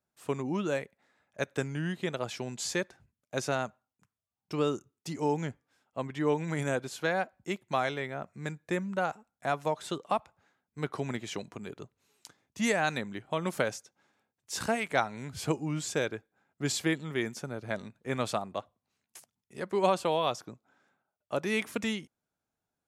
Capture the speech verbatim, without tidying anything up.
fundet ud af, at den nye generation Z, altså, du ved, de unge, og med de unge mener jeg desværre ikke mig længere, men dem, der er vokset op med kommunikation på nettet, de er nemlig, hold nu fast, tre gange så udsatte ved svindel ved internethandel end os andre. Jeg blev også overrasket. Og det er ikke fordi,